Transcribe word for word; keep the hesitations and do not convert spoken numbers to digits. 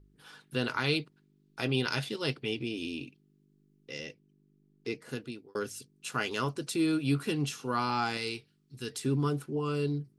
then I I mean, I feel like maybe it it could be worth trying out the two. You can try the two month one